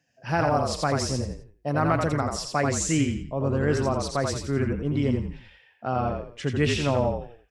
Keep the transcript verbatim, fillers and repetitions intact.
had a lot of spice in it. And I'm not talking about spicy, although there is a lot of spicy food in the Indian uh, traditional